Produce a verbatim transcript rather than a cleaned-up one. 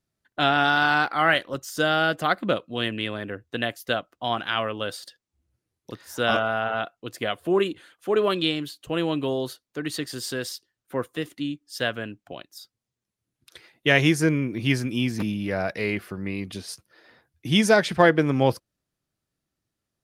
Uh, all right, let's uh, talk about William Nylander, the next up on our list. Let's uh, uh what's he got? forty, forty-one games, twenty-one goals, thirty-six assists for fifty-seven points. Yeah, he's in he's an easy uh, A for me. Just he's actually probably been the most